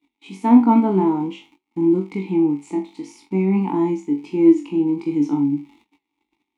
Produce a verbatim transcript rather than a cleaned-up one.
She sank on the lounge and looked at him with such despairing eyes that tears came into his own.